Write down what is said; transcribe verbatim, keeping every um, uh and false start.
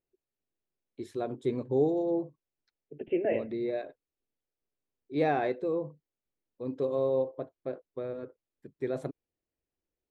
Islam Chingho, Itu Cina ya? kemudian ya itu untuk pet- pet- pet- petilasan